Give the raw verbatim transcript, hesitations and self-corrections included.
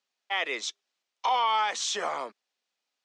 That is awesome!